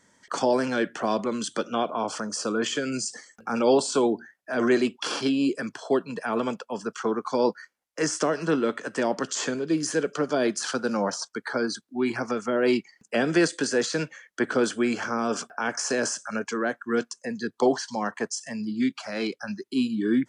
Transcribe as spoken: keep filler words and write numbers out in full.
calling out problems but not offering solutions. And also a really key important element of the protocol is starting to look at the opportunities that it provides for the North, because we have a very envious position because we have access and a direct route into both markets in the U K and the E U.